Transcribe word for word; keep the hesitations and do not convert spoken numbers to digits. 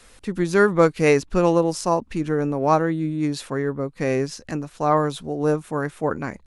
To preserve bouquets, put a little saltpeter in the water you use for your bouquets, and the flowers will live for a fortnight.